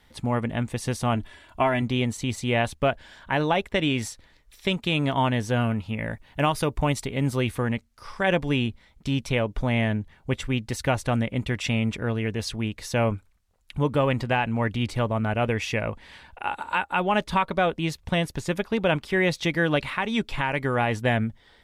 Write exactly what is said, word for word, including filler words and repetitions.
It's more of an emphasis on R and D and C C S, but I like that he's thinking on his own here, and also points to Inslee for an incredibly detailed plan, which we discussed on the interchange earlier this week. So we'll go into that in more detail on that other show. I, I want to talk about these plans specifically, but I'm curious, Jigar, like, how do you categorize them